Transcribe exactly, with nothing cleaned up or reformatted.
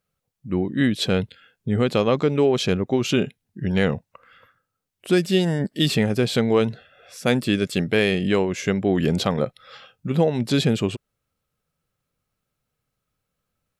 如玉成，你会找到更多我写的故事与内容。最近疫情还在升温，三级的警备又宣布延长了。如同我们之前所说，